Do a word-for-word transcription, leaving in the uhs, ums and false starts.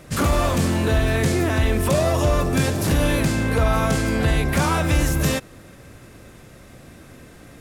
Kom deg heim for å betrygge meg. Hva hvis